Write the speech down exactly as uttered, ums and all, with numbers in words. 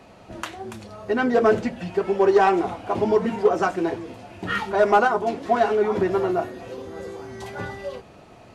Enam yaman tikpi ka pomor yanga ka pomor bifu azakna kay mala abong point ang yung benana